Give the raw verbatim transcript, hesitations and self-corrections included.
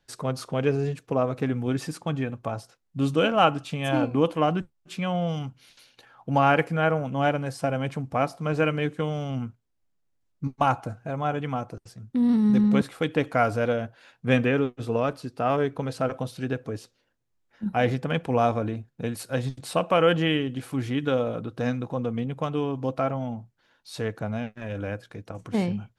Esconde-esconde, às vezes a gente pulava aquele muro e se escondia no pasto. Dos dois lados tinha, do Sim. outro lado tinha um, uma área que não era, um, não era necessariamente um pasto, mas era meio que um mata, era uma área de mata, assim. Hum, Depois que foi ter casa, era vender os lotes e tal e começaram a construir depois. Aí a gente também pulava ali. Eles, a gente só parou de, de fugir da- do terreno do condomínio quando botaram cerca, né, elétrica e tal por sei. cima.